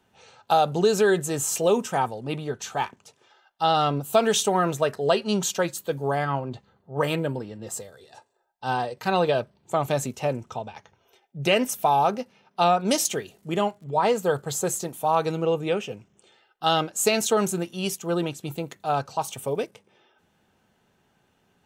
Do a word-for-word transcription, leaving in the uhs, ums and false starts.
Uh, blizzards is slow travel. Maybe you're trapped. Um, thunderstorms, like lightning strikes the ground randomly in this area. Uh, kind of like a Final Fantasy X callback. Dense fog, uh, mystery. We don't, why is there a persistent fog in the middle of the ocean? Um, sandstorms in the east really makes me think uh, claustrophobic.